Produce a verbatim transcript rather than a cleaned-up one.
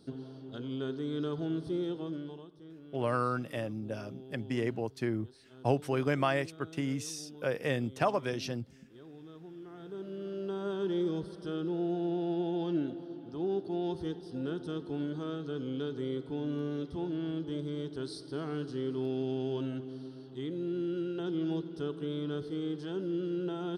learn and uh, and be able to hopefully lend my expertise uh, in television. ذوقوا فتنتكم هذا الذي كنتم به تستعجلون إن المتقين في جنات